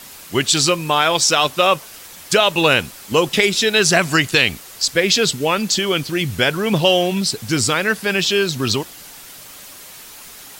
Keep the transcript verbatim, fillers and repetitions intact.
which is a mile south of Dublin. Location is everything. Spacious one, two, and three bedroom homes, designer finishes, resort